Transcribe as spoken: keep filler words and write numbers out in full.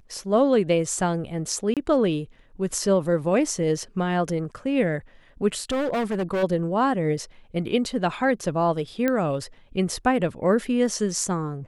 Slowly they sung, and sleepily, with silver voices, mild and clear, which stole over the golden waters and into the hearts of all the heroes, in spite of Orpheus's song.